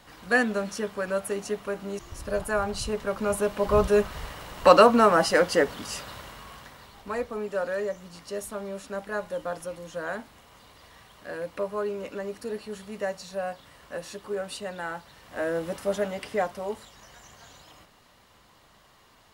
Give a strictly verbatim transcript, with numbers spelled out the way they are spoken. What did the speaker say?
Będą ciepłe noce i ciepłe dni. Sprawdzałam dzisiaj prognozę pogody. Podobno ma się ocieplić. Moje pomidory, jak widzicie, są już naprawdę bardzo duże. Powoli na niektórych już widać, że szykują się na wytworzenie kwiatów.